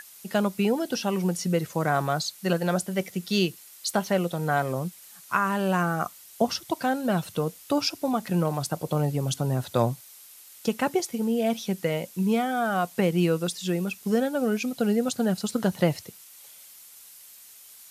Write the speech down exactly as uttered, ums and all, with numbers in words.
ικανοποιούμε τους άλλους με τη συμπεριφορά μας, δηλαδή να είμαστε δεκτικοί στα θέλω των άλλων, αλλά όσο το κάνουμε αυτό, τόσο απομακρυνόμαστε από τον ίδιο μας τον εαυτό. Και κάποια στιγμή έρχεται μια περίοδο στη ζωή μας που δεν αναγνωρίζουμε τον ίδιο μας τον εαυτό στον καθρέφτη.